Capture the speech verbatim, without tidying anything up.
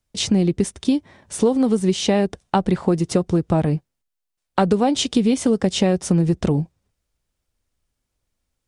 Цветочные лепестки словно возвещают о приходе теплой поры. Одуванчики весело качаются на ветру.